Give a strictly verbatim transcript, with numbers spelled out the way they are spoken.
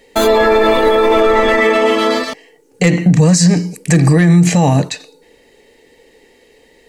It wasn't the grim thought.